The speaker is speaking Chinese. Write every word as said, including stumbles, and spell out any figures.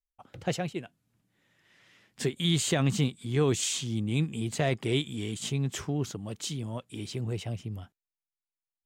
他相信了。这一相信以后，喜宁你再给野心出什么计谋，野心会相信吗？